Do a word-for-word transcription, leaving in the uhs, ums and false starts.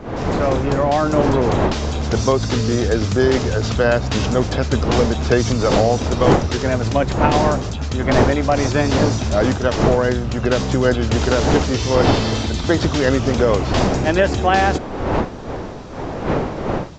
So there are no rules. The boats can be as big, as fast. There's no technical limitations at all to the boat. You can have as much power. You can have anybody's engine. Uh, you could have four engines. You could have two engines. You could have fifty foot. It's basically anything goes. And this class,